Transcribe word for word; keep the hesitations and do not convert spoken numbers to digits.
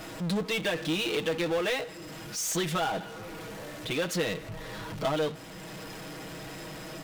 পদ্ধতিটা কি এটাকে বলে সিফাত ঠিক আছে তাহলে